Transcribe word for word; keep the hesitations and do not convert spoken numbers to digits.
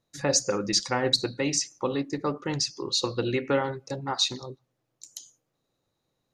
manifesto describes the basic political principles of the Liberal International.